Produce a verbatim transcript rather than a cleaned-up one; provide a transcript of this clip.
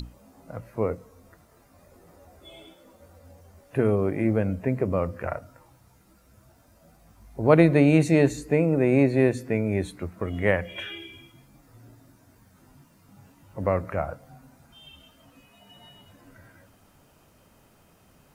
effort to even think about God. What is the easiest thing? The easiest thing is to forget about God.